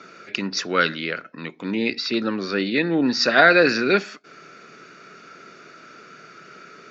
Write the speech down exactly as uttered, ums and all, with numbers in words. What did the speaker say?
Akken ttwaliɣ, nekkni s yilemẓiyen ur nesɛi ara azref.